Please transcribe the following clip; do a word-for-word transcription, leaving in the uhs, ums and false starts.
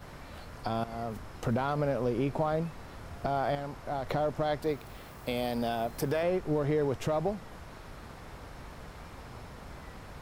uh, predominantly equine uh, and, uh, chiropractic, and uh, today we're here with Trouble.